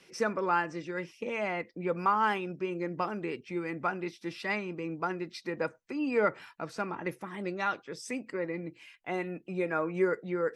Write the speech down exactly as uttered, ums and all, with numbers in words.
symbolizes your head, your mind being in bondage. You're in bondage to shame, being bondage to the fear of somebody finding out your secret, and and you know you're you're